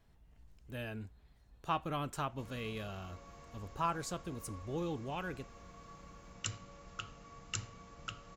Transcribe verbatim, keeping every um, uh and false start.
Then pop it on top of a uh, of a pot or something with some boiled water. Get